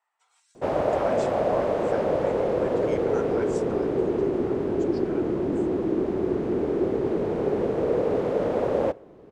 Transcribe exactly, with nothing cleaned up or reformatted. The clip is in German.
Gleichwohl fällt mir mit ebener Lifestyle zu stellen auf.